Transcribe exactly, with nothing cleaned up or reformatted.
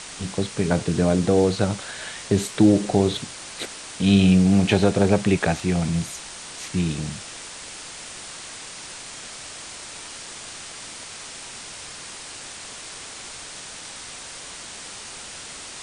técnicos, pegantes de baldosa, estucos y muchas otras aplicaciones. Sí,